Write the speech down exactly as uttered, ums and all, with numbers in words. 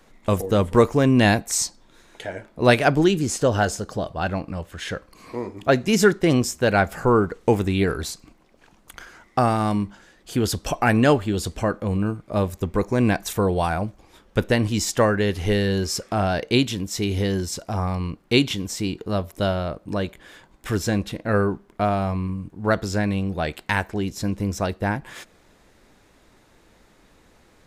of the Brooklyn Nets. Okay. Like, I believe he still has the club. I don't know for sure. Mm. Like, these are things that I've heard over the years. Um, he was a par- I know he was a part owner of the Brooklyn Nets for a while, but then he started his uh, agency, his um, agency of the, like, presenting or um, representing, like, athletes and things like that.